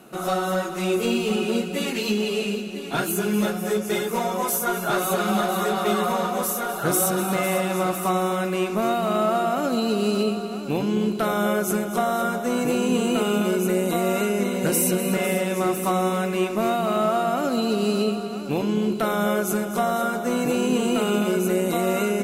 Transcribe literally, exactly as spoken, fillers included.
कादरी तेरी अज़मत पे हो सदा, अज़मत पे हो सदा, हुस्ने वफा निभाई मुमताज कादरी ने, हुस्ने वफा निभाई मुमताज कादरी ने।